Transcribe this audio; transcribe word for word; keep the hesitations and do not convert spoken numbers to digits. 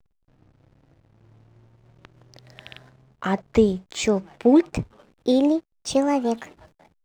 А ты че, пульт или человек?